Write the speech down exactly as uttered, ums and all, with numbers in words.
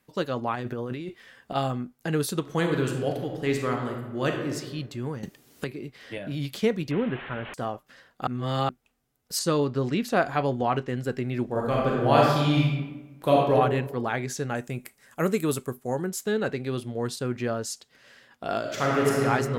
like a liability. Um, and it was to the point where there was multiple plays where I'm like, what is he doing? Like, yeah. you can't be doing this kind of stuff. Um, uh, so the Leafs have a lot of things that they need to work on. But while he got brought in for Lagesson, I think I don't think it was a performance thing. I think it was more so just uh, trying to get some guys in the